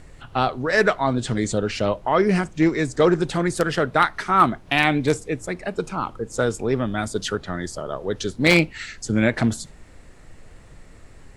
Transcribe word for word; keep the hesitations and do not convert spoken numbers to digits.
Uh, read on the Tony Soto Show. All you have to do is go to the tony soto show dot com and just, it's like at the top, it says leave a message for Tony Soto, which is me. So then it comes